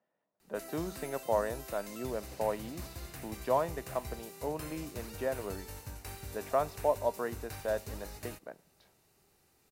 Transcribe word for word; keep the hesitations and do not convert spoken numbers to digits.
The two Singaporeans are new employees who joined the company only in January, the transport operator said in a statement.